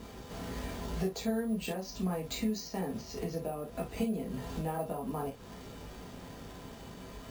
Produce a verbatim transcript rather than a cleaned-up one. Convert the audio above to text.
The term "just my two cents" is about opinion, not about money.